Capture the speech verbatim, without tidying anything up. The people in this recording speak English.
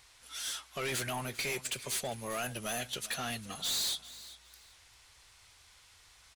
or even on a cape to perform a random act of kindness.